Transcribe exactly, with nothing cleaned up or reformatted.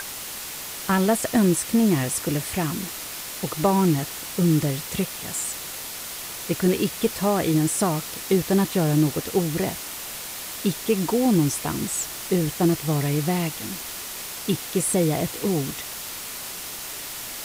Allas önskningar skulle fram och barnet undertryckas. Det kunde icke ta i en sak utan att göra något orätt. Icke gå någonstans utan att vara i vägen. Icke säga ett ord